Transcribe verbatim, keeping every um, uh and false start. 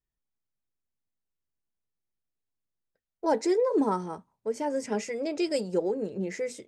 哇，真的吗？我下次尝试。那这个油你你是是